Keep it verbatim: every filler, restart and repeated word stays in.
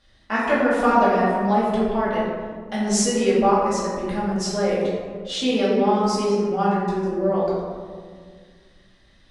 After her father had from life departed, and the city of Bacchus had become enslaved, she a long season wandered through the world.